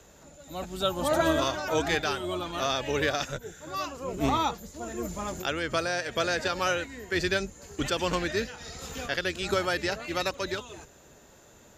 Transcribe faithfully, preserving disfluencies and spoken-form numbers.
আমাৰ পূজাৰ বস্তু ওকে ডান বঢ়িয়া আৰু এফালে এফালে আছে আমাৰ প্ৰেচিডেণ্ট উদযাপন সমিতিৰ এখেতে কি কয় বা এতিয়া কিবা এটা কৈ দিয়ক